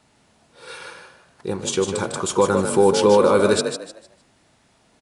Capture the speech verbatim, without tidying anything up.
The Empress Children Tactical Squad and the Forge Lord over this.